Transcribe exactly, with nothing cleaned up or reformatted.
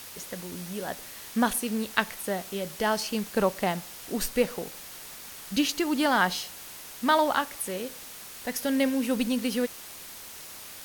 s tebou sdílet. Masivní akce je dalším krokem k úspěchu. Když ty uděláš malou akci, tak to nemůžou být nikdy životě.